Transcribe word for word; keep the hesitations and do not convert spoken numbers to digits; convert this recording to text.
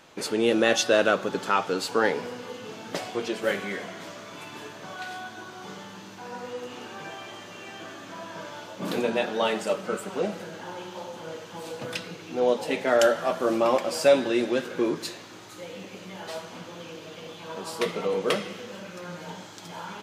So we need to match that up with the top of the spring, which is right here. And then that lines up perfectly. And then we'll take our upper mount assembly with boot and slip it over.